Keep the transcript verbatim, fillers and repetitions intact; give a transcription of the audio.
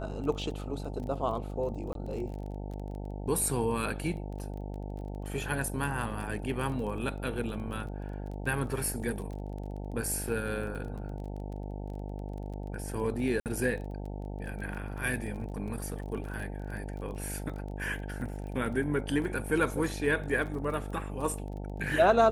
لوكشة فلوس هتدفع على الفاضي ولا ايه؟ بص، هو اكيد مفيش حاجه اسمها هجيب هم ولا لا غير لما نعمل دراسه جدوى. بس بس هو دي ارزاق يعني، عادي ممكن نخسر كل حاجه عادي خالص. بعدين ما تليه متقفله في وشي يا ابني قبل ما انا افتحها اصلا. لا لا